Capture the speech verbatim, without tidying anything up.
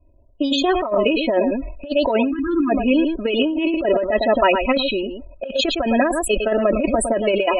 Isha foundation हे कोइंबतूर मधील वेलिंगिरी पर्वताच्या पायथ्याशी एकशे पन्नास एकर मध्ये पसरलेले आहे।